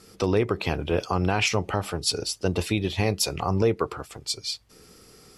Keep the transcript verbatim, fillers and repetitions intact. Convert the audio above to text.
the Labour candidate on national preferences then defeated Hanson on Labour preferences.